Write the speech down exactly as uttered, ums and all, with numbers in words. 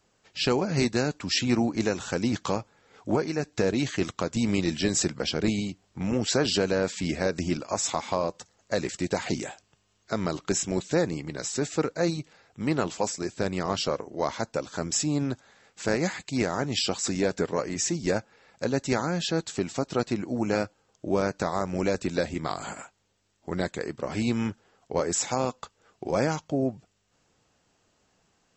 شواهد تشير إلى الخليقة وإلى التاريخ القديم للجنس البشري مسجلة في هذه الأصحاحات الافتتاحية. أما القسم الثاني من السفر، أي من الفصل الثاني عشر وحتى الخمسين، فيحكي عن الشخصيات الرئيسية التي عاشت في الفترة الأولى وتعاملات الله معها. هناك إبراهيم وإسحاق ويعقوب